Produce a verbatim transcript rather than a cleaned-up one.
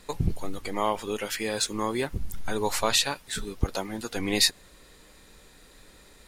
Cuando quemaba fotografías de su novia, algo falla y su departamento termina incendiado.